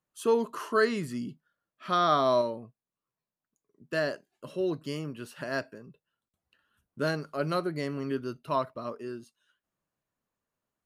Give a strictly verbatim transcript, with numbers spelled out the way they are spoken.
so crazy how that whole game just happened. Then another game we need to talk about is